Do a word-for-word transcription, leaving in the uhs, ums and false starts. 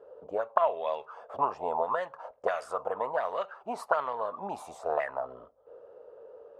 Дия Пауъл. В нужния момент тя забременяла и станала мисис Ленън.